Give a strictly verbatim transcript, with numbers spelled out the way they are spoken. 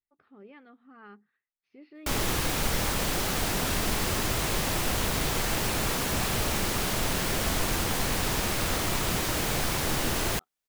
考验的话，其实也